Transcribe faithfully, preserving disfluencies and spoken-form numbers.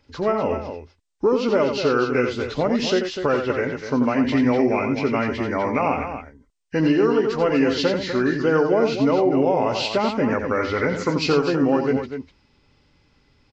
twelve. Roosevelt served as the twenty-sixth president from nineteen oh one to nineteen oh nine. In the early twentieth century, there was no law stopping a president from serving more than